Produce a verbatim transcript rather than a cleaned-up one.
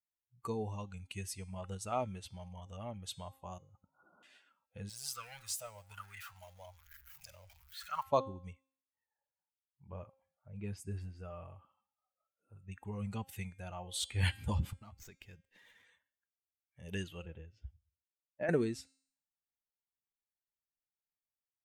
Go hug and kiss your mothers. I miss my mother. I miss my father. And this is the longest time I've been away from my mom. You know, she's kind of fucking with me. But I guess this is uh the growing up thing that I was scared of when I was a kid. It is what it is. Anyways,